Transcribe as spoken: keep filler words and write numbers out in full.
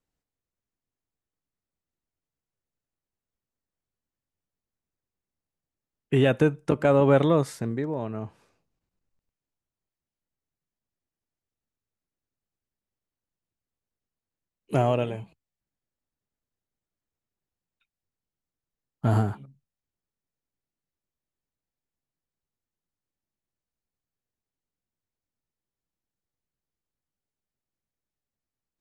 ¿Y ya te ha tocado verlos en vivo o no? Ah, órale. Ajá.